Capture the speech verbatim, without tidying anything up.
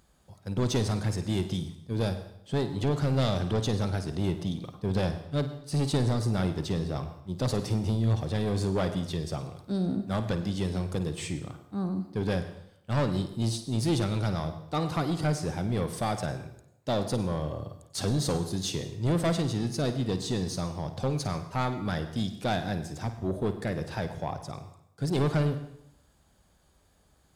很多建商开始列地，对不对？所以你就会看到很多建商开始列地嘛，对不对？那这些建商是哪里的建商？你到时候听听，又好像又是外地建商了，嗯，然后本地建商跟着去嘛，嗯，对不对？然后你你你自己想看看哦，当他一开始还没有发展到这么成熟之前，你会发现其实在地的建商哈，通常他买地盖案子，他不会盖得太夸张，可是你会看。